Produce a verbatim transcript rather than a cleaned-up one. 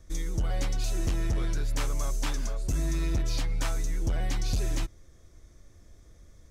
You ain't shit, but that's none of my business. Bitch, you know you ain't shit.